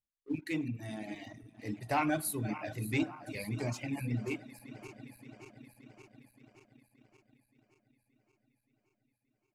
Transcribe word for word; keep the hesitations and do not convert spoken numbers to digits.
ممكن آه، البتاع نفسه بيبقى في البيت، يعني انتوا ماسحينها من البيت.